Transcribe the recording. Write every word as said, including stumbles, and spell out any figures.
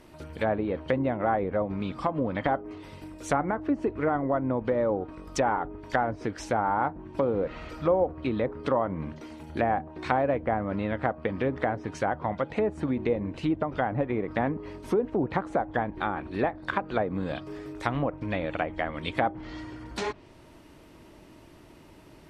รายละเอียดเป็นอย่างไรเรามีข้อมูลนะครับสามนักฟิสิกส์รางวัลโนเบลจากการศึกษาเปิดโลกอิเล็กตรอนและท้ายรายการวันนี้นะครับเป็นเรื่องการศึกษาของประเทศสวีเดนที่ต้องการให้เด็กๆนั้นฟื้นฟูทักษะการอ่านและคัดลายมือทั้งหมดในรายการวันนี้ครับ